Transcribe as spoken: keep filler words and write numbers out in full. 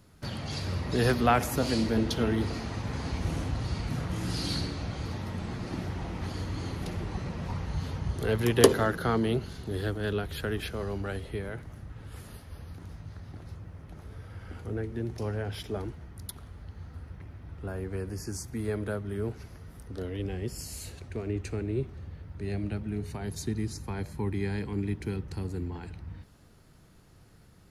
They have lots of inventory. Everyday car coming. We have a luxury showroom right here. অনেকদিন পরে আসলাম live. This is B M W, very nice twenty twenty B M W five series five forty i, only twelve thousand mile.